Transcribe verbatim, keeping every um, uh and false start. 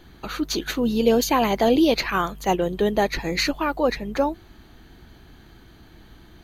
少数几处遗留下来的猎场在伦敦的城市化过程中